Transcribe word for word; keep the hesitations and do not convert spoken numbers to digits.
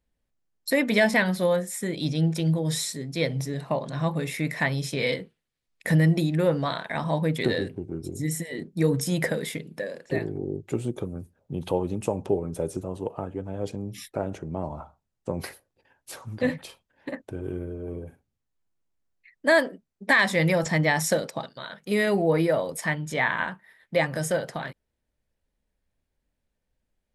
所以比较像说是已经经过实践之后，然后回去看一些可能理论嘛，然后会觉对对得对对对，其实是有迹可循的这样。对，就是可能你头已经撞破了，你才知道说啊，原来要先戴安全帽啊，这种这种感觉。对对对对对，那大学你有参加社团吗？因为我有参加两个社团，